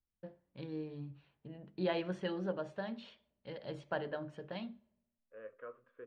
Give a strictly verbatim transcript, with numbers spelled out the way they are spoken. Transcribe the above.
E, e aí você usa bastante esse paredão que você tem? É, casa de